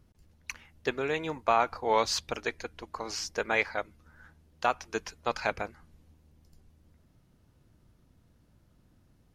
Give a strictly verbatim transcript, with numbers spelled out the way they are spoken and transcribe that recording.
The millennium bug was predicted to cause the mayhem. That did not happen.